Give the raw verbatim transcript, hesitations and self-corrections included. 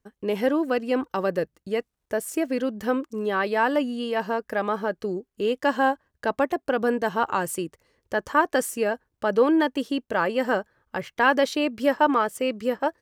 नेहरू वर्यम् अवदत् यत् तस्य विरुद्धं न्यायालयीयः क्रमः तु एकः कपटप्रबन्धः आसीत्, तथा तस्य पदोन्नतिः प्रायः अष्टादशेभ्यः मासेभ्यः